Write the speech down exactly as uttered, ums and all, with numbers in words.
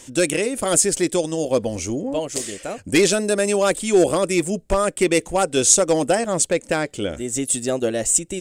Degré, Francis Letourneau, rebonjour. Bonjour, Gaétan. Des jeunes de Maniwaki au rendez-vous pan-québécois de secondaire en spectacle. Des étudiants de la Cité